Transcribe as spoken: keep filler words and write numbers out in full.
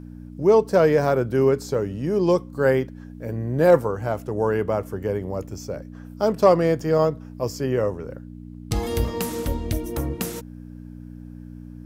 We'll tell you how to do it so you look great and never have to worry about forgetting what to say. I'm Tom Antion. I'll see you over there.